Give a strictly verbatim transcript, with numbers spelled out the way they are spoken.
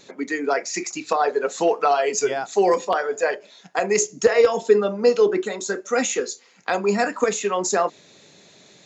We do like sixty-five in a fortnight and yeah. four or five a day. And this day off in the middle became so precious. And we had a question on self